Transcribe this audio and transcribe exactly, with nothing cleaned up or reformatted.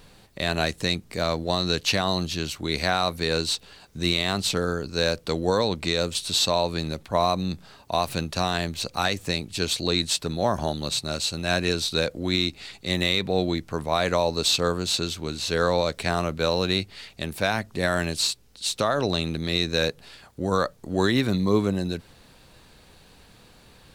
And I think uh, one of the challenges we have is the answer that the world gives to solving the problem oftentimes, I think, just leads to more homelessness, and that is that we enable, we provide all the services with zero accountability. In fact, Darren, it's startling to me that we're we're even moving in the